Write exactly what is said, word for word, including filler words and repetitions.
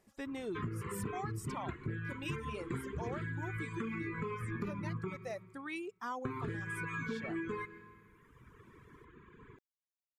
The news, sports talk, comedians, or movie reviews. Connect with that three-hour philosophy show.